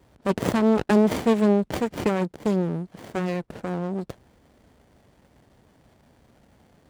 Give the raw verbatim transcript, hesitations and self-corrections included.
Like some unshaven churchyard thing, Friar crawled.